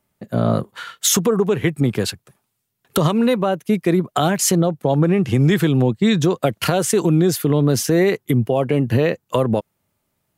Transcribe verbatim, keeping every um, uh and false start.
Super duper hit नहीं कह सकते। तो हमने बात की करीब आठ से नौ प्रोमिनेंट हिंदी फिल्मों की जो अठारह से उन्नीस फिल्मों में से इम्पॉर्टेंट है और